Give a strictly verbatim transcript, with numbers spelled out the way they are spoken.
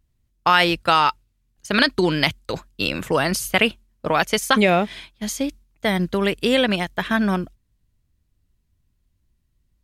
aika semmoinen tunnettu influensseri Ruotsissa. Joo. Ja sitten tuli ilmi, että hän on